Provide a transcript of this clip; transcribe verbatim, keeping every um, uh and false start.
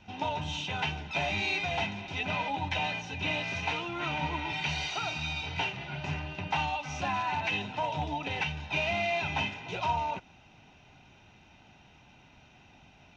Motion, baby, you know that's against the rules. Huh. All side and hold it, yeah, you all.